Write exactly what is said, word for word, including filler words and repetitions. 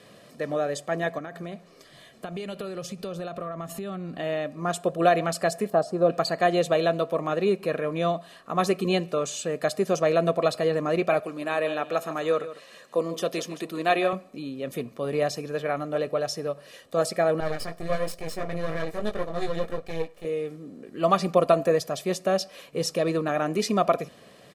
de moda de España, con ACME. También otro de los hitos de la programación eh, más popular y más castiza ha sido el Pasacalles Bailando por Madrid, que reunió a más de quinientos eh, castizos bailando por las calles de Madrid para culminar en la Plaza Mayor con un chotis multitudinario. Y, en fin, podría seguir desgranándole cuál ha sido todas y cada una de las actividades que se han venido realizando, pero, como digo, yo creo que, que lo más importante de estas fiestas es que ha habido una grandísima participación.